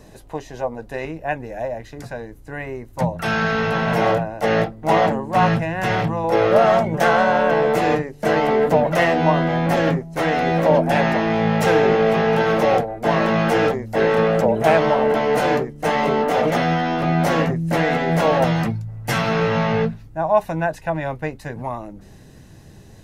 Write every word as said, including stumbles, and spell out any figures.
just pushes on the D and the A actually. So three, four. Uh, wanna rock and roll all night. Two, three, four, and one, two, three, four, and one, two, four, one, two, three, four, and one, two, three, four, two, three, four. Now often that's coming on beat two. One.